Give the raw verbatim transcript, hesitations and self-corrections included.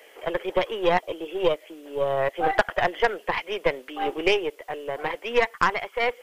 الغذائية اللي هي في في منطقة الجم تحديدا بولاية المهدية، على أساس